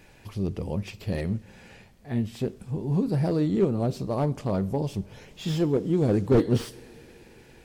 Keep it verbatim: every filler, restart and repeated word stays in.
To the door, and she came and she said, who, who the hell are you? And I said, I'm Clive Balsam. She said, well, you had a great mistake.